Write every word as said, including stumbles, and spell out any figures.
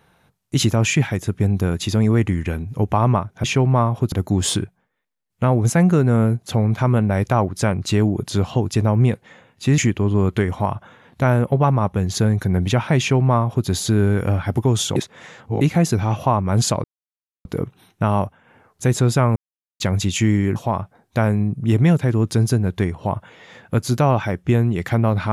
一起到续海这边的其中一位旅人奥巴马他舅妈或者的故事。那我们三个呢，从他们来大武站接我之后见到面，其实许多多的对话，但奥巴马本身可能比较害羞吗，或者是呃还不够熟。我一开始他话蛮少的，那在车上讲几句话，但也没有太多真正的对话。而直到海边也看到他